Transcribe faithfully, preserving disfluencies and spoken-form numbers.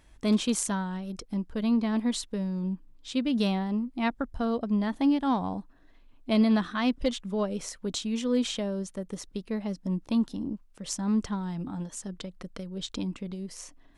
Then she sighed, and putting down her spoon, she began, apropos of nothing at all, and in the high-pitched voice which usually shows that the speaker has been thinking for some time on the subject that they wish to introduce.